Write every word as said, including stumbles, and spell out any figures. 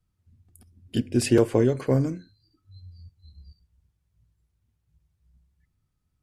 Gibt es hier Feuerquallen?